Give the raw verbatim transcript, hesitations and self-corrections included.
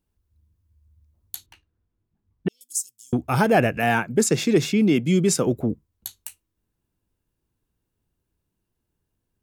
A haɗa da ɗaya bisa shida shine biyu bisa uku.